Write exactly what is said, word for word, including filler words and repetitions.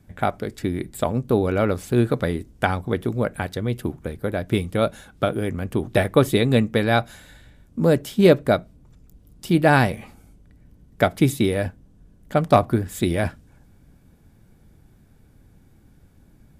นะครับก็คือสองตัวแล้วเราซื้อเข้าไปตามเข้าไปทุกงวดอาจจะไม่ถูกเลยก็ได้เพียงแต่ว่าบังเอิญมันถูกแต่ก็เสียเงินไปแล้วเมื่อเทียบกับที่ได้กับที่เสียคำตอบคือเสีย